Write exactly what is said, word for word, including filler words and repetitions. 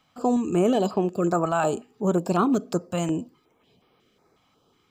மேலழகும் கொண்டவளாய் ஒரு கிராமத்து பெண்.